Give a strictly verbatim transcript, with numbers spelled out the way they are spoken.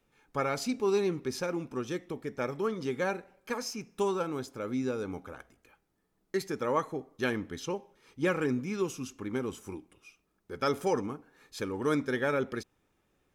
para así poder empezar un proyecto que tardó en llegar casi toda nuestra vida democrática. Este trabajo ya empezó y ha rendido sus primeros frutos. De tal forma, se logró entregar al presidente